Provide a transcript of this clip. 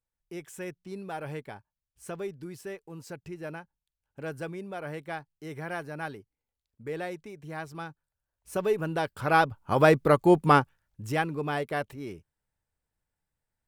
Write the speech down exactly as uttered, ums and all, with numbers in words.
एक सय तिनमा रहेका सबै दुई सय उन्सट्ठीजना र जमिनमा रहेका एघारजनाले बेलायती इतिहासमा सबैभन्दा खराब हवाई प्रकोपमा ज्यान गुमाएका थिए।